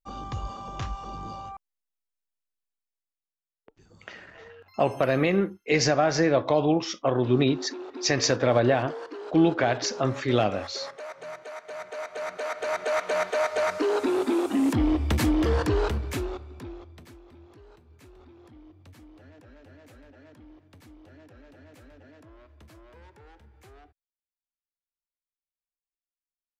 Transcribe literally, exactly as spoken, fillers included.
El parament és a base de còdols arrodonits, sense treballar, col·locats en filades.